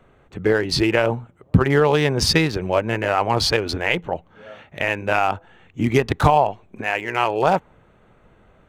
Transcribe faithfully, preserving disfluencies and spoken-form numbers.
to Barry Zito pretty early in the season, wasn't it? I want to say it was in April. Yeah. And uh, you get the call. Now, you're not a left.